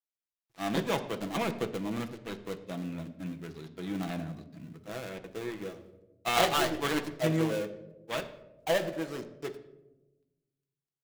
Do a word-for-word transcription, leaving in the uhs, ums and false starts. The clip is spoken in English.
Uh, maybe I'll split them. I'm going to split them. I'm going to play split them and the, and the Grizzlies, but you and I have the same. All right, there you go. Uh, I, we're going to continue. What? I have the Grizzlies pick